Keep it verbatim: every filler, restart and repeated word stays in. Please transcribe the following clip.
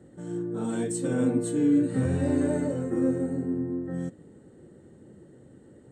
I turn to heaven.